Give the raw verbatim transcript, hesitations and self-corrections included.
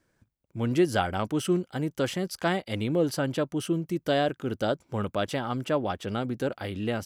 म्हणजे झाडां पसून आनी तशेंच कांय ऍनिमल्सांच्या पसून तीं तयार करतात म्हणपाचें आमच्या वाचनां भितर आयिल्लें आसता